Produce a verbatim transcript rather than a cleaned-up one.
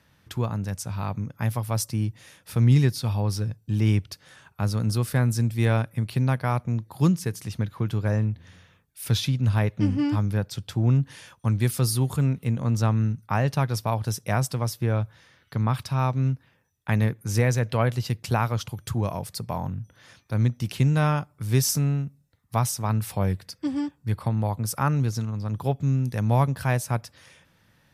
Kulturansätze haben, einfach was die Familie zu Hause lebt. Also insofern sind wir im Kindergarten grundsätzlich mit kulturellen Verschiedenheiten mhm. haben wir zu tun. Und wir versuchen in unserem Alltag, das war auch das Erste, was wir gemacht haben, eine sehr, sehr deutliche, klare Struktur aufzubauen, damit die Kinder wissen, was wann folgt. Mhm. Wir kommen morgens an, wir sind in unseren Gruppen, der Morgenkreis hat